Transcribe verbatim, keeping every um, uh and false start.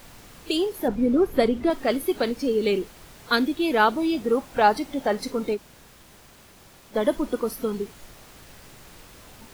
Team సభ్యులు సరిగ్గా కలిసి పనిచేయలేరు. అందుకే రాబోయే గ్రూప్ ప్రాజెక్టు తలుచుకుంటే దడ పుట్టుకొస్తోంది.